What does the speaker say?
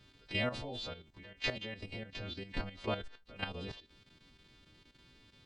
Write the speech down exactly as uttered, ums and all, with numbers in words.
the error also, we don't change anything here in terms of the incoming flow, but now the lift